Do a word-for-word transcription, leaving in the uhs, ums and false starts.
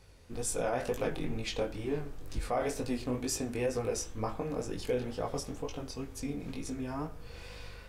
Das Erreichter bleibt eben nicht stabil. Die Frage ist natürlich nur ein bisschen, wer soll das machen? Also ich werde mich auch aus dem Vorstand zurückziehen in diesem Jahr.